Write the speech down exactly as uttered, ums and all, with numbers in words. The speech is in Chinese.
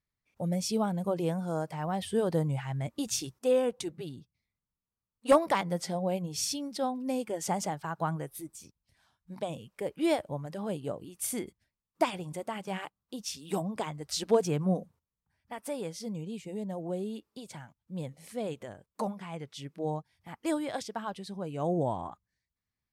我们希望能够联合台湾所有的女孩们一起 dare to be， 勇敢的成为你心中那个闪闪发光的自己。每个月我们都会有一次带领着大家一起勇敢的直播节目，那这也是女力学院的唯一一场免费的公开的直播。那六月二十八号就是会有我